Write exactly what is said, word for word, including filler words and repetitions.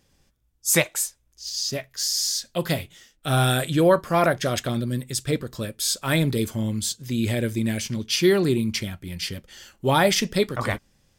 Six. Six. Okay. Uh, your product, Josh Gondelman, is Paperclips. I am Dave Holmes, the head of the National Cheerleading Championship. Why should Paperclip okay.